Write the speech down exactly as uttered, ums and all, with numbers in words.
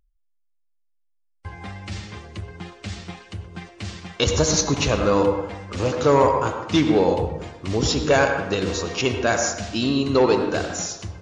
Estás escuchando Retroactivo, música de los ochentas y noventas.